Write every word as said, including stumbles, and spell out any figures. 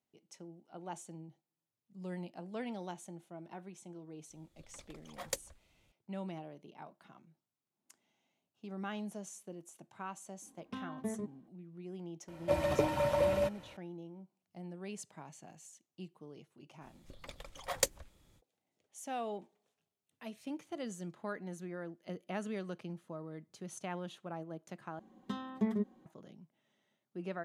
to a lesson, learning, uh, learning a lesson from every single racing experience, no matter the outcome. He reminds us that it's the process that counts, and we really need to lean into the training and the race process equally if we can. So I think that it is important as we are as we are looking forward to establish what I like to call scaffolding. We give our